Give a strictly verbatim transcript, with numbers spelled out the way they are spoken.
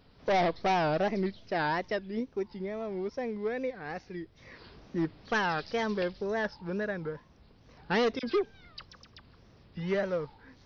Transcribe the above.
Wah parah nih, cacat nih kucingnya mah musang gua nih asli. Dipakai sampai puas beneran gua. Ayo cium cium. Iya loh.